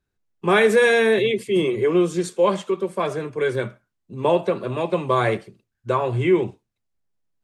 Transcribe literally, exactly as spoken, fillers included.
Mas é, enfim, eu nos esportes que eu estou fazendo, por exemplo, mountain, mountain bike, downhill.